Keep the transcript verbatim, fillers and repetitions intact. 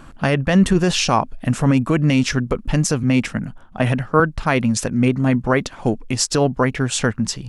I had been to this shop, and from a good-natured but pensive matron I had heard tidings that made my bright hope a still brighter certainty.